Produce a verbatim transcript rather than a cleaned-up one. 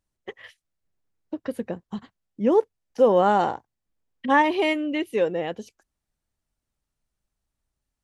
そっかそっか。あ、ヨットは大変ですよね。私、